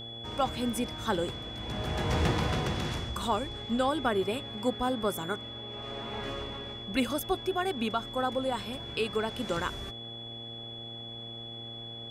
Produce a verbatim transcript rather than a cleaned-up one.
প্ৰসেনজিৎ হালৈ ঘৰ নলবাৰীৰে গোপাল বজাৰত বৃহস্পতিবাৰে বিবাহ কৰাবলৈ আহে এইগৰাকী দৰা